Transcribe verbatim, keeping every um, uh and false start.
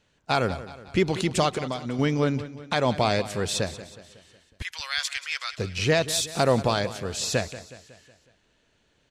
I don't know. People keep talking about New England. I don't buy it for a second. People are asking me about the Jets. I don't buy it for a second.